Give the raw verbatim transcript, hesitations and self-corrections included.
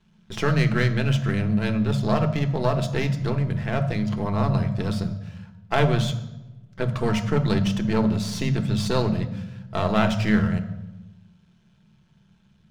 It's certainly a great ministry, and, and just a lot of people, a lot of states don't even have things going on like this. And I was, of course, privileged to be able to see the facility uh, last year. And